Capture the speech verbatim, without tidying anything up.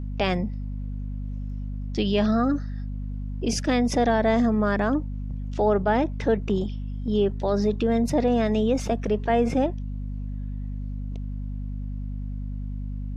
Ten. तो यहाँ इसका आंसर आ रहा है हमारा फोर बाय थर्टी। ये पॉजिटिव आंसर है, यानी ये सेक्रीफाइस है।